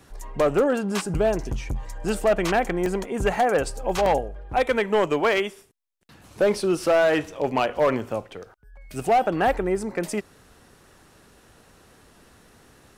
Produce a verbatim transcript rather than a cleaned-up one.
But there is a disadvantage. This flapping mechanism is the heaviest of all. I can ignore the weight thanks to the size of my ornithopter. The flapping mechanism consists